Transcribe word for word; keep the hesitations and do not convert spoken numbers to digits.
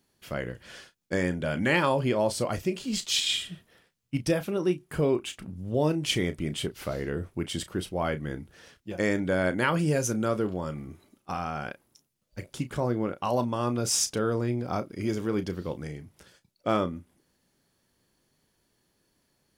fighter. And uh, now he also, I think he's, ch- he definitely coached one championship fighter, which is Chris Weidman. Yeah. And uh, now he has another one. Uh, I keep calling one Alamana Sterling. Uh, he has a really difficult name. Um,